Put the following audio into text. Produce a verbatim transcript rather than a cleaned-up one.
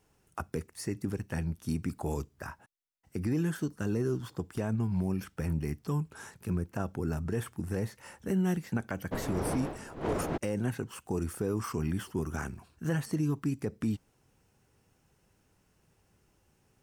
Απέκτησε τη βρετανική υπηκότητα. Εκδήλωσε το ταλέντο του στο πιάνο μόλις πέντε ετών και μετά από λαμπρές σπουδές δεν άρχισε να καταξιωθεί ως ένας από τους κορυφαίους σολίστ του οργάνου. Δραστηριοποιείται επίσης